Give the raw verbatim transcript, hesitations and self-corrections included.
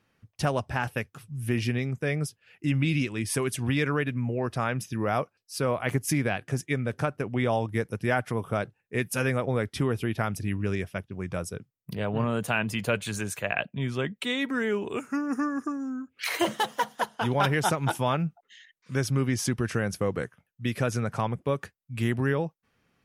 telepathic visioning things immediately. So it's reiterated more times throughout. So I could see that, because in the cut that we all get, the theatrical cut, it's I think like only like two or three times that he really effectively does it. Yeah, one of the times he touches his cat. He's like, Gabriel. You want to hear something fun? This movie's super transphobic, because in the comic book, Gabriel